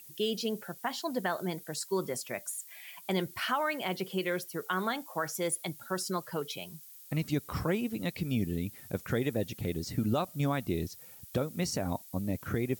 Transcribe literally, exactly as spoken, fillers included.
engaging professional development for school districts, and empowering educators through online courses and personal coaching. And if you're craving a community of creative educators who love new ideas, don't miss out on their Creative